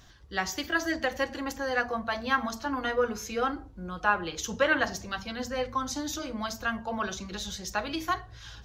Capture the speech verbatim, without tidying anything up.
Las cifras del tercer trimestre de la compañía muestran una evolución notable, superan las estimaciones del consenso y muestran cómo los ingresos se estabilizan,